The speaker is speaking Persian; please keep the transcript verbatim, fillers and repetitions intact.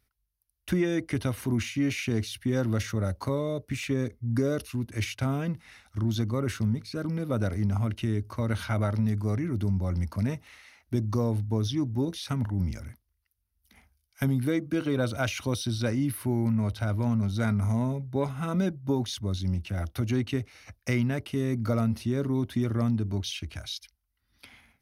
توی کتاب فروشی شکسپیر و شرکا پیش گرترود اشتاین روزگارشو میگذرونه و در این حال که کار خبرنگاری رو دنبال میکنه به گاوبازی و بوکس هم رو میاره. همینگوی به غیر از اشخاص ضعیف و ناتوان و زنها با همه بوکس بازی میکرد تا جایی که عینک گالانتیر رو توی راند بوکس شکست.